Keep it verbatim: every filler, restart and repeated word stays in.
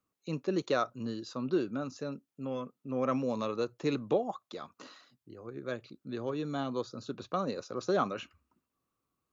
inte lika ny som du, men sedan no- några månader tillbaka. Vi har ju, verkl- vi har ju med oss en superspännande gäst, eller vad säger Anders?